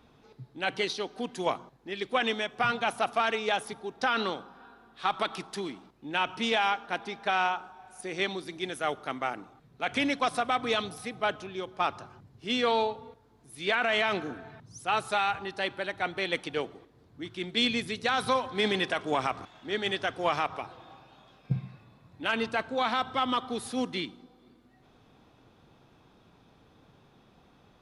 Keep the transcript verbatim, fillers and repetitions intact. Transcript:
na kesho kutwa nilikuwa nimepanga safari ya siku tano hapa Kitui na pia katika sehemu zingine za Ukambani. Lakini kwa sababu ya msiba tuliopata, hiyo ziara yangu sasa nitaipeleka mbele kidogo. Wiki mbili zijazo mimi nitakuwa hapa. Mimi nitakuwa hapa. Na nitakuwa hapa makusudi